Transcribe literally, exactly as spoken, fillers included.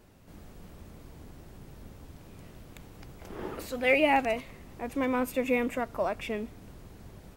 So there you have it. That's my Monster Jam truck collection.